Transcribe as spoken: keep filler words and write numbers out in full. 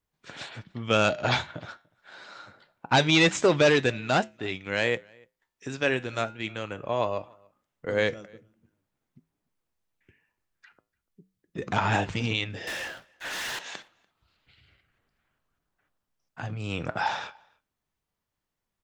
But I mean, it's still better than nothing, right? It's better than not being known at all, right? I mean, I mean,